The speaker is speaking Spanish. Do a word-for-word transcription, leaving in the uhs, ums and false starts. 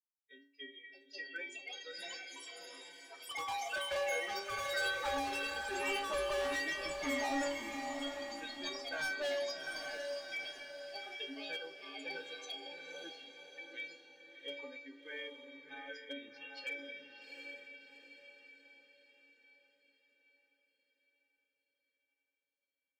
el que siempre el colegio fue una experiencia chévere.